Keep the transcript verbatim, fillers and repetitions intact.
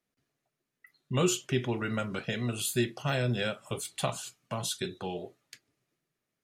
Most people remember him as the pioneer of tough basketball.